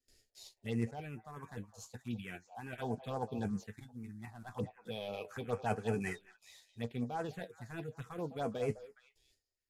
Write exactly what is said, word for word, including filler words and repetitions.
لان فعلا الطلبه كانت بتستفيد. يعني انا او الطلبه كنا بنستفيد من ان احنا ناخد آه، الخبره بتاعت غيرنا يعني. لكن بعد س- في سنه التخرج بقى بقيت